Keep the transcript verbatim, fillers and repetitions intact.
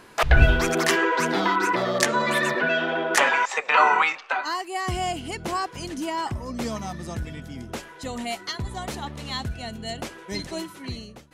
आ गया है hip hop India only on Amazon mini TV, जो है अमेज़न शॉपिंग ऐप के अंदर बिल्कुल फ्री।